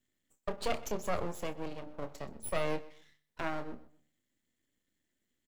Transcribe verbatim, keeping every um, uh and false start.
Objectives are also really important. So um,